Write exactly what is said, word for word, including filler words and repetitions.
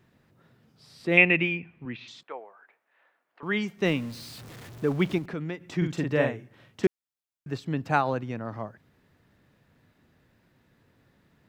Sanity restored. Three things that we can commit to today to this mentality in our heart.